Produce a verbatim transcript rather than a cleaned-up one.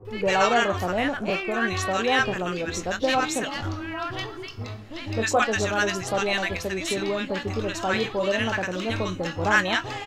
de Laura Rosalén, doctora en Història per la Universitat de Barcelona. Les quartes jornades d'Història en aquesta edició diuen per títol Espai i Poder en la Catalunya Contemporània